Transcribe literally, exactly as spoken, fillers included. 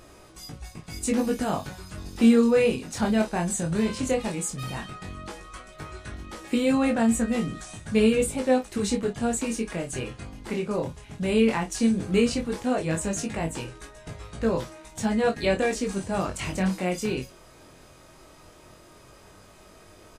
지금부터 브이오에이 저녁 방송을 시작하겠습니다. 브이오에이 방송은 매일 새벽 두 시부터 세 시까지, 그리고 매일 아침 네 시부터 여섯 시까지, 또 저녁 여덟 시부터 자정까지